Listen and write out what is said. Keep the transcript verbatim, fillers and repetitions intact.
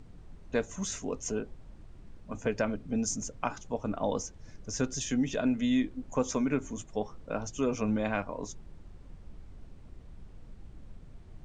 der Fußwurzel und fällt damit mindestens acht Wochen aus. Das hört sich für mich an wie kurz vor Mittelfußbruch. Äh, Hast du da schon mehr heraus?